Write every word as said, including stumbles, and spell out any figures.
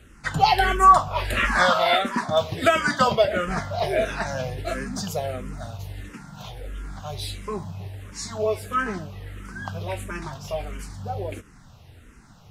I don't know. Uh, Let me come back. I spoke. She was fine the last time I saw her. That was